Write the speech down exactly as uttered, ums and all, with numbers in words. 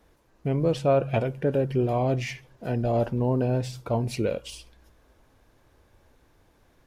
Members are elected at large and are known as councillors.